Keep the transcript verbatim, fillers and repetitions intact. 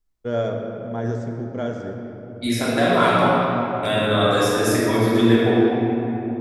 pra- mais assim por prazer. Isso até mata, né? Desse, desse gosto de ler pouco.